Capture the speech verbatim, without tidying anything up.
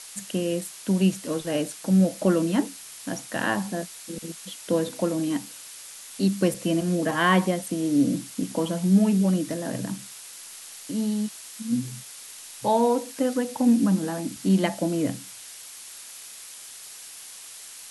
que es turista, o sea, es como colonial, las casas, y pues, todo es colonial. Y pues tiene murallas y, y cosas muy bonitas, la verdad. Y o te recom- bueno, la, y la comida.